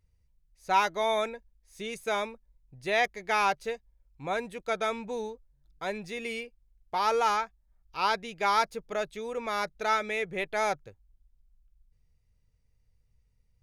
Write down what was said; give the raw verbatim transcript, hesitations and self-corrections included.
सागौन, शीशम, जैक गाछ, मंजुकदम्बू, अंजिली, पाला आदि गाछ प्रचुर मात्रामे भेटत।